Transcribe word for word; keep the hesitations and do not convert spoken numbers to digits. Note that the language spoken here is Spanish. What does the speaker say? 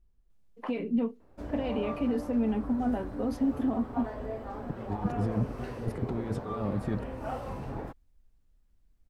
Que yo creería que ellos terminan como a las doce de trabajar. Sí, sí, es que tú vives al lado, ¿cierto?